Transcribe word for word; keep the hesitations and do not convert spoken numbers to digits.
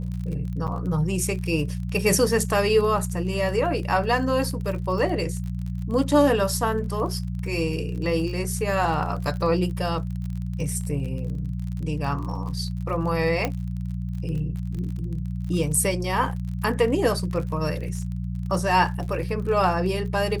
eh, no, nos dice que, que Jesús está vivo hasta el día de hoy. Hablando de superpoderes, muchos de los santos que la Iglesia Católica, este, digamos, promueve y, y enseña, han tenido superpoderes. O sea, por ejemplo, había el padre